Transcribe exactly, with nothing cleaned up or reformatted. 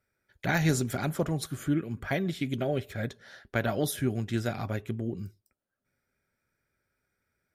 Daher sind Verantwortungsgefühl und peinliche Genauigkeit bei der Ausführung dieser Arbeit geboten.